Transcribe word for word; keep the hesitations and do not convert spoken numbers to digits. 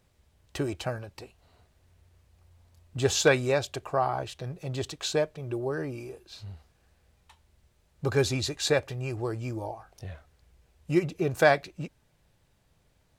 to eternity. Just say yes to Christ and, and just accept Him to where He is. Mm. Because He's accepting you where you are. Yeah. You, in fact, you,